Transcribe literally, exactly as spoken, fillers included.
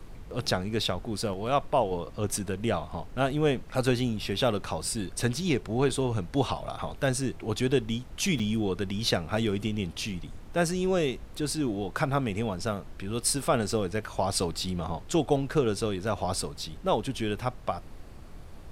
我讲一个小故事，我要爆我儿子的料哈。那因为他最近学校的考试成绩也不会说很不好啦哈，但是我觉得离距离我的理想还有一点点距离。但是因为就是我看他每天晚上，比如说吃饭的时候也在滑手机嘛哈，做功课的时候也在滑手机，那我就觉得他把